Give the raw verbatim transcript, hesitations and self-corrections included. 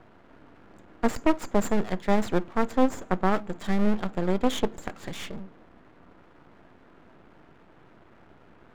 A spokesperson addressed reporters about the timing of the leadership succession.